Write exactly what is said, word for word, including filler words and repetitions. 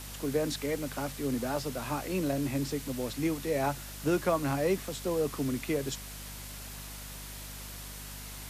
skulle være en skabende kraft i universet, der har en eller anden hensigt med vores liv, det er, vedkommende har ikke forstået at kommunikere det